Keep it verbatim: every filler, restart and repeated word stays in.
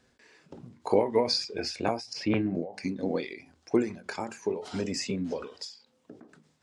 Korgos is last seen walking away, pulling a cart full of medicine bottles.